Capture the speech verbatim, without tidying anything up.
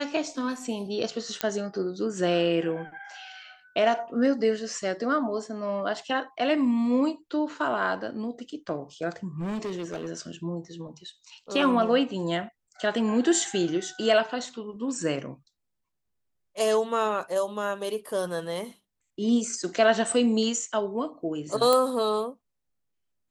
a questão assim de as pessoas faziam tudo do zero. Era, meu Deus do céu, tem uma moça no, acho que ela, ela é muito falada no TikTok. Ela tem muitas visualizações, muitas, muitas. Que é uma Hum, loirinha, que ela tem muitos filhos e ela faz tudo do zero. é uma, é uma americana, né? Isso, que ela já foi Miss alguma coisa. Aham.